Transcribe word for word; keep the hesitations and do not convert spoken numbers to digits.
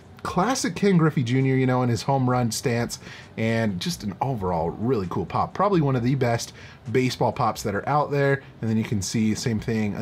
Classic Ken Griffey Junior, you know, in his home run stance, and just an overall really cool pop. Probably one of the best baseball pops that are out there. And then you can see the same thing